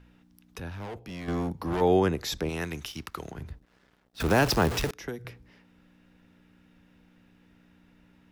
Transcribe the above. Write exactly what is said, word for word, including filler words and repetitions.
to help you grow and expand and keep going. So that's my tip trick.